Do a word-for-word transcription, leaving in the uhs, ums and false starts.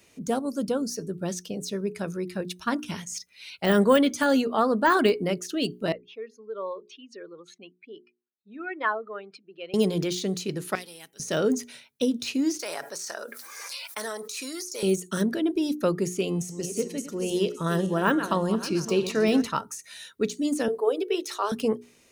double the dose of the Breast Cancer Recovery Coach podcast. And I'm going to tell you all about it next week, but here's a little teaser, a little sneak peek. You are now going to be getting, in addition to the Friday episodes, a Tuesday episode. And on Tuesdays, I'm going to be focusing specifically on what I'm calling Tuesday Terrain Talks, which means I'm going to be talking